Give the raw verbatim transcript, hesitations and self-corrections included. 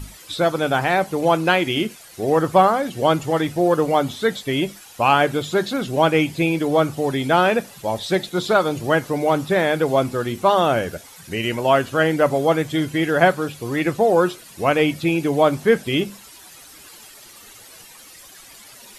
Seven and a half to one ninety. Four to fives, one twenty-four to one sixty. Five to sixes, one eighteen to one forty-nine, while six to sevens went from one ten to one thirty-five. Medium and large frame double one and two feeder heifers, three to fours, one eighteen to one fifty.